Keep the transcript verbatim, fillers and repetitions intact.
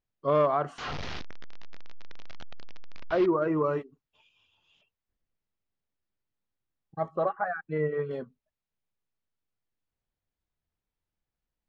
اه عارف. ايوه ايوه ايوه. انا بصراحه يعني